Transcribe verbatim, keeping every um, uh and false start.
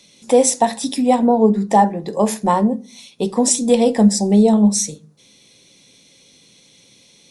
La vitesse particulièrement redoutable de Hoffmann est considérée comme son meilleur lancer.